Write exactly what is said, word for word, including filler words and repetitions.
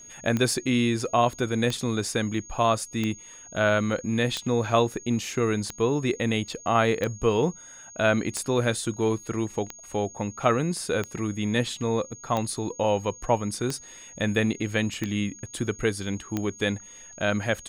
And this is after the National Assembly passed the um, National Health Insurance Bill, the N H I bill. Um, it still has to go through for, for concurrence uh, through the National Council of uh, Provinces, and then eventually to the President, who would then um, have